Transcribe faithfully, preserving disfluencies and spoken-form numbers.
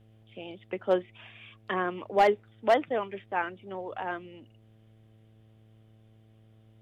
changed, because um, whilst, whilst I understand, you know, um,